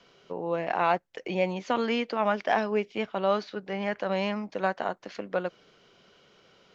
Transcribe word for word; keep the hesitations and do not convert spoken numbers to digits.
وقعدت يعني صليت وعملت قهوتي خلاص والدنيا تمام، طلعت قعدت في البلكونة